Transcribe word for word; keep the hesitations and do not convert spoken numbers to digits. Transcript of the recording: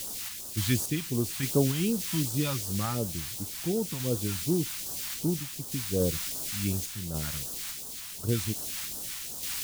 Os discípulos ficam entusiasmados e contam a Jesus tudo o que fizeram e ensinaram. Resultado.